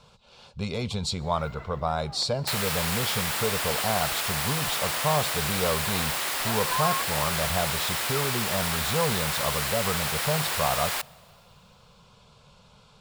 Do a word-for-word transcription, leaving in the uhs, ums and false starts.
The agency wanted to provide sensitive and mission-critical apps to groups across the D O D through a platform that had the security and resilience of a government defense product,